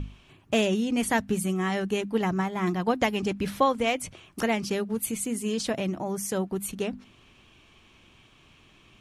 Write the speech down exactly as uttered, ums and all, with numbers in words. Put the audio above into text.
Eh yini esabhizi ngayo ke kulamalanga kodwa ke nje before that ngicela nje ukuthi sizisho and also ukuthi ke